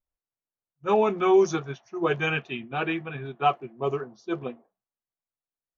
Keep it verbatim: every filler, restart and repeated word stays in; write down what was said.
No one knows of his true identity, not even his adopted mother and siblings.